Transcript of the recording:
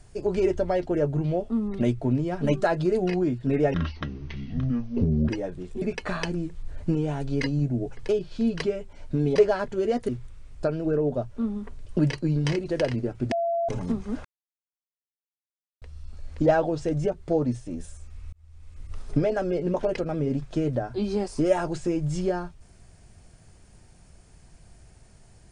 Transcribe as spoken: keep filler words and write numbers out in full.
igugirite mai kuria ngurumo na ikunia na itangiri uwi ni ria ria thirikari ni yagirirwo ehinge ni igatwire ati tani weroga we inherited a dilapidation ya gusejia policies mena ni makoretwo na meri kenda ya gusejia